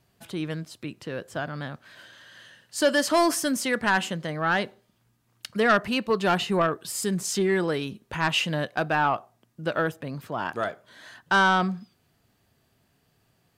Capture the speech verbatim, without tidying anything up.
to even speak to it, so I don't know. So this whole sincere passion thing, right? There are people, Josh, who are sincerely passionate about the earth being flat. Right. Um,